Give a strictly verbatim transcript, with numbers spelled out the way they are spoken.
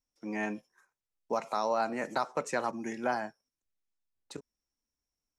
dengan wartawan ya, dapat sih alhamdulillah.